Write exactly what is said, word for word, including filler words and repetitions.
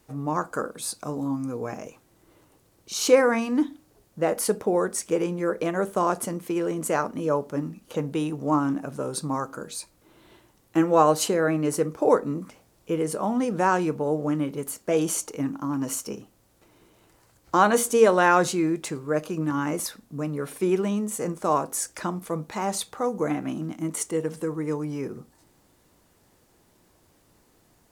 markers along the way. Sharing that supports getting your inner thoughts and feelings out in the open can be one of those markers. And while sharing is important, it is only valuable when it is based in honesty. Honesty allows you to recognize when your feelings and thoughts come from past programming instead of the real you.